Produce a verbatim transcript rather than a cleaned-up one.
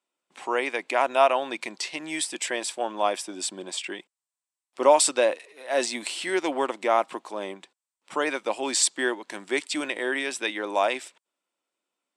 pray that God not only continues to transform lives through this ministry, but also that as you hear the word of God proclaimed, pray that the Holy Spirit will convict you in areas that your life